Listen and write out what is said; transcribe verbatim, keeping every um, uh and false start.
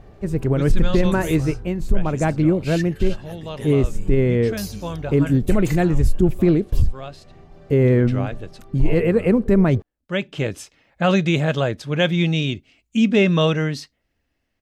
Fíjense que bueno, este tema es de Enzo Margaglio. Realmente este, el, el tema original es de Stu Phillips. Eh, y era, era un tema. Brake kits, L E D headlights, whatever you need. eBay Motors.